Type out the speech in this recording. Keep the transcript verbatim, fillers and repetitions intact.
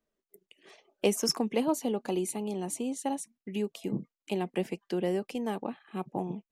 Estos complejos se localizan en las islas Ryukyu, en la prefectura de Okinawa, Japón.